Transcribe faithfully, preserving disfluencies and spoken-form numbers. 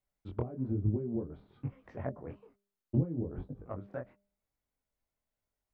Biden's is way worse. Exactly. Way worse. I was saying.